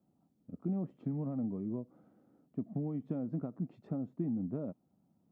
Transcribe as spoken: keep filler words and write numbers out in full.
끊임없이 질문하는 거 이거 좀 부모 입장에서는 가끔 귀찮을 수도 있는데